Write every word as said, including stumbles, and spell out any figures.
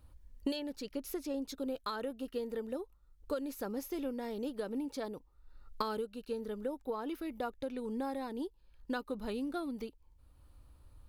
నేను చికిత్స చేయించుకునే ఆరోగ్య కేంద్రంలో కొన్ని సమస్యలున్నాయని గమనించాను. ఆరోగ్య కేంద్రంలో క్వాలిఫైడ్ డాక్టర్లు ఉన్నారా అని నాకు భయంగా ఉంది.